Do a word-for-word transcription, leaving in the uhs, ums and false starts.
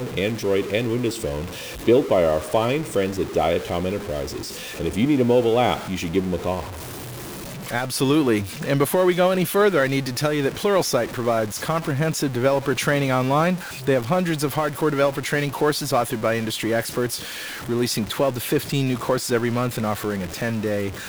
Android, and Windows Phone, built by our fine friends at Diatom Enterprises. And if you need a mobile app, you should give them a call. Absolutely. And before we go any further, I need to tell you that Pluralsight provides comprehensive developer training online. They have hundreds of hardcore developer training courses authored by industry experts, releasing twelve to fifteen new courses every month and offering a ten-day